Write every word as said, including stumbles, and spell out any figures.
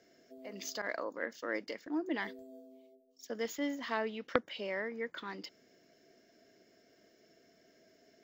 and start over for a different webinar. So this is how you prepare your content.